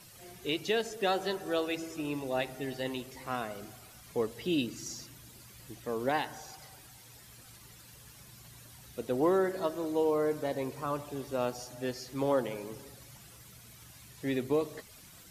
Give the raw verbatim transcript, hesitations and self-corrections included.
It just doesn't really seem like there's any time for peace and for rest. But the word of the Lord that encounters us this morning through the book